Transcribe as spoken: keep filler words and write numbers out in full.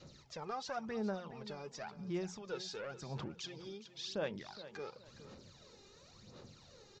讲到善变呢，我们就要讲耶稣的十二宗徒之一圣雅各。